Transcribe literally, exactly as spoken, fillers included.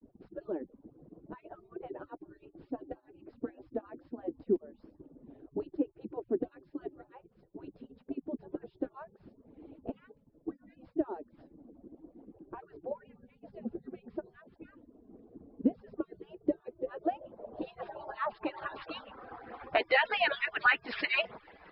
Miller. I own and operate Sundog Express dog sled tours. We take people for dog sled rides, we teach people to mush dogs, and we raise dogs. I was born and raised in Fairbanks, Alaska. This is my lead dog, Dudley. He is an Alaskan Husky. And Dudley and I would like to say,